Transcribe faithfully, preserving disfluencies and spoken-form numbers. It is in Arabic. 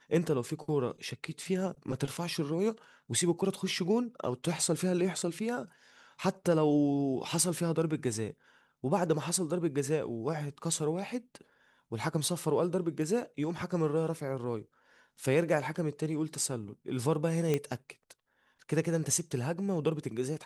انت لو في كوره شكيت فيها ما ترفعش الرايه، وسيب الكوره تخش جون او تحصل فيها اللي يحصل فيها، حتى لو حصل فيها ضربه جزاء. وبعد ما حصل ضربه جزاء وواحد كسر واحد والحكم صفر وقال ضربه جزاء، يقوم حكم الرايه رافع الرايه، فيرجع الحكم التاني يقول تسلل. الفار بقى هنا يتاكد، كده كده انت سبت الهجمه وضربه الجزاء